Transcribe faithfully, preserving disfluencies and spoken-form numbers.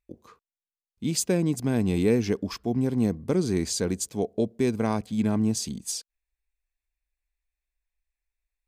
Jisté nicméně je, že už poměrně brzy se lidstvo opět vrátí na Měsíc.